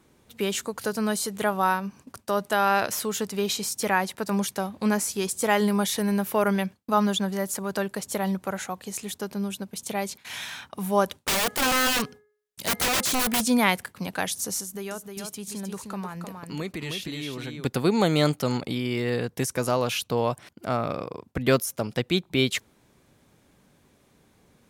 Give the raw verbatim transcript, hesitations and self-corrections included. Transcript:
печку, кто-то носит дрова, кто-то сушит вещи, стирать, потому что у нас есть стиральные машины на форуме. Вам нужно взять с собой только стиральный порошок, если что-то нужно постирать. Вот, поэтому это очень объединяет, как мне кажется, создает действительно дух команды. Мы перешли, Мы перешли уже к бытовым моментам, и ты сказала, что э, придется там топить печку.